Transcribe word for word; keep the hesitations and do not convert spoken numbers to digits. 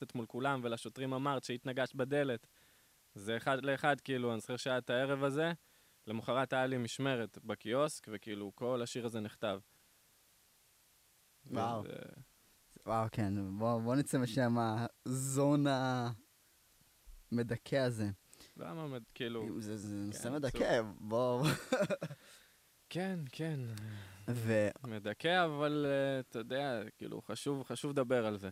מול כולם, ולשוטרים אמרת שהתנגשת בדלת. זה אחד לאחד, כאילו, אני זוכר שהיה את הערב הזה, למחרת היה לי משמרת בקיוסק, וכאילו כל השיר הזה נכתב. וואו. וזה... וואו, כן. בוא, בוא נצא משם הזון המדכא הזה. למה, מד... כאילו... זה, זה נושא כן, מדכא, בוא... כן, כן. ו... מדכא, אבל אתה יודע, כאילו, חשוב, חשוב לדבר על זה.